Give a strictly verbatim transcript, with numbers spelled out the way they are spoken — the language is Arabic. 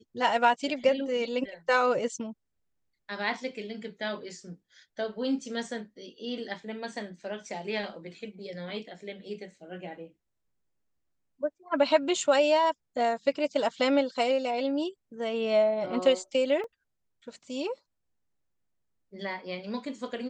لا ابعتيلي بجد حلو اللينك جدا. بتاعه اسمه. ابعت لك اللينك بتاعه باسمه. طب وانتي مثلا ايه الافلام مثلا اللي اتفرجتي عليها، او بتحبي نوعية افلام ايه تتفرجي عليها؟ بصي انا بحب شويه في فكره الافلام الخيال العلمي زي اه. انترستيلر. شفتيه؟ لا يعني ممكن تفكريني